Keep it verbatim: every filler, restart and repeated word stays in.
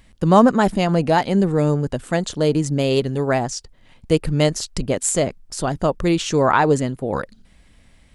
The moment my family got in the room with the French lady's maid and the rest, they commenced to get sick, so I felt pretty sure I was in for it.